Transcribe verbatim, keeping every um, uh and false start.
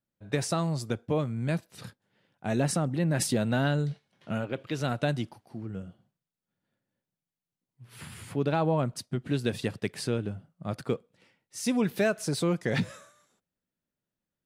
décence de ne pas mettre à l'Assemblée nationale un représentant des coucous, là. Faudrait avoir un petit peu plus de fierté que ça, là. En tout cas, si vous le faites, c'est sûr que